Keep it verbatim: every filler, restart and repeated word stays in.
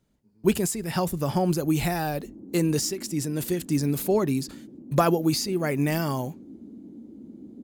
We can see the health of the homes that we had in the sixties and the fifties and the forties by what we see right now